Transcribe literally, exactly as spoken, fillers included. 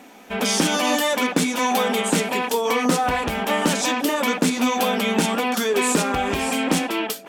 I shouldn't ever be the one you're taking for a ride, and I should never be the one you wanna criticize.